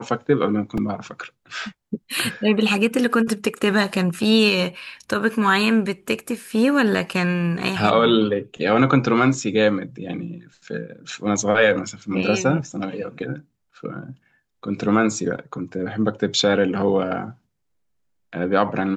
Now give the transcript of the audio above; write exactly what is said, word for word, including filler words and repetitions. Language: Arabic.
بعرف اكتب قبل ما اكون بعرف اقرا. طيب الحاجات اللي كنت بتكتبها كان في توبيك معين بتكتب فيه ولا كان اي حاجة؟ هقول لك يعني انا كنت رومانسي جامد يعني في, في وانا صغير مثلا في المدرسه ايه. في ثانويه وكده. فكنت رومانسي بقى، كنت بحب اكتب شعر اللي هو آه، بيعبر عن